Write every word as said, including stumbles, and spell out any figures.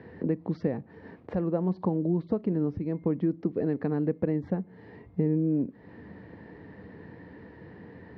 de CUSEA. Saludamos con gusto a quienes nos siguen por YouTube en el canal de prensa. En